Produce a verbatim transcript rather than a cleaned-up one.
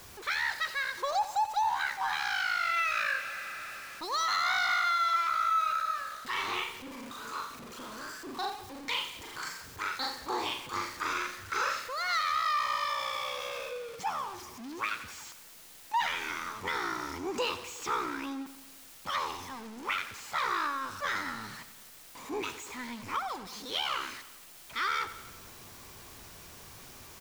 Next time. Next time. Oh, yeah.